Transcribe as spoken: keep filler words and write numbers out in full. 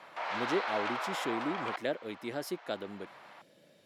म्हजे आवडीची शैली म्हटल्यार ऐतिहासीक कादंबरी.